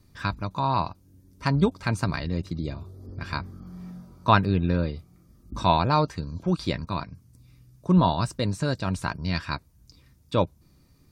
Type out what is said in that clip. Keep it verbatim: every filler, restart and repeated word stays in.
ครับแล้วก็ทันยุคทันสมัยเลยทีเดียวนะครับก่อนอื่นเลยขอเล่าถึงผู้เขียนก่อนคุณหมอสเปนเซอร์จอห์นสันเนี่ยครับจบ